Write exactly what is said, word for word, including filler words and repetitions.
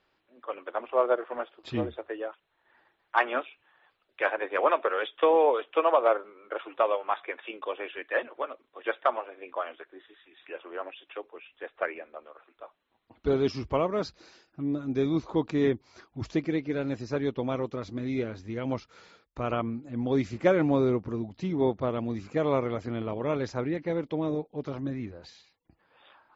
cuando empezamos a hablar de reformas estructurales sí. hace ya años, que la gente decía, bueno, pero esto esto no va a dar resultado más que en cinco, seis o siete años. Bueno, pues ya estamos en cinco años de crisis y si las hubiéramos hecho, pues ya estarían dando resultado. Pero de sus palabras deduzco que usted cree que era necesario tomar otras medidas, digamos, para modificar el modelo productivo, para modificar las relaciones laborales. ¿Habría que haber tomado otras medidas?